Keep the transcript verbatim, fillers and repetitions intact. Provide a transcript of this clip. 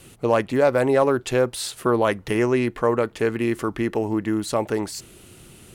Or like, do you have any other tips for like daily productivity for people who do something